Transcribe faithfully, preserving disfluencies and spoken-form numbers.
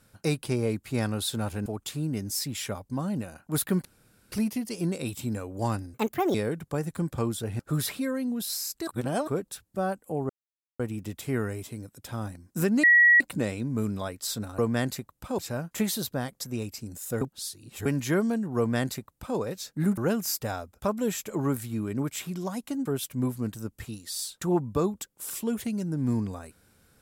aka Piano Sonata fourteen in C sharp minor, was completed in eighteen oh one and premiered by the composer whose hearing was still inadequate but already deteriorating at the time. The nickname Moonlight Sonata Romantic Poeta traces back to the eighteen thirties when German Romantic poet Ludwig Rellstab published a review in which he likened the first movement of the piece to a boat floating in the moonlight.